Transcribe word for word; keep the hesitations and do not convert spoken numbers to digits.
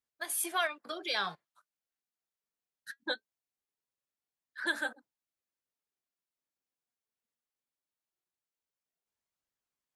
那西方人不都这样吗？